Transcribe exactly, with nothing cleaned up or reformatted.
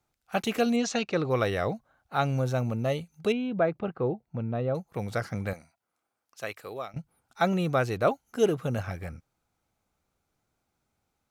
आथिखालनि साइकेल गलायाव आं मोजां मोन्नाय बै बाइकफोरखौ मोन्नायाव रंजाखांदों, जायखौ आं आंनि बाजेटआव गोरोबहोनो हागोन।